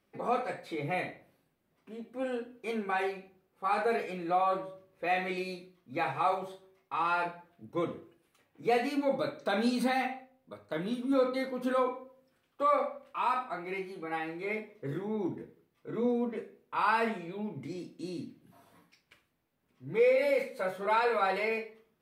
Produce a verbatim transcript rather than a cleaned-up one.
बहुत अच्छे हैं। People in my father in laws family या हाउस आर गुड। यदि वो बदतमीज हैं, बदतमीज भी होते हैं कुछ लोग, तो आप अंग्रेजी बनाएंगे rude. Rude are U D E. मेरे ससुराल वाले